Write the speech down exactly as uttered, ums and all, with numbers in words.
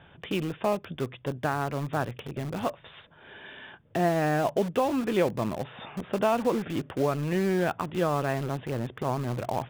tillför produkter där de verkligen behövs. Eh, och de vill jobba med oss. Så där håller vi på nu att göra en lanseringsplan över A